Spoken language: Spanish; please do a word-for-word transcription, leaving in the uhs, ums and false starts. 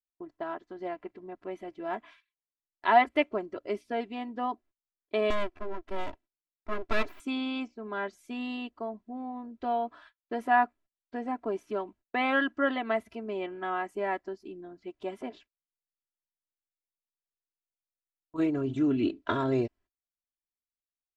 dificulta harto. ¿Será que tú me puedes ayudar? A ver, te cuento, estoy viendo eh, como que contar sí, sumar sí, conjunto, toda esa, toda esa cuestión. Pero el problema es que me dieron una base de datos y no sé qué hacer. Bueno, Julie, a ver,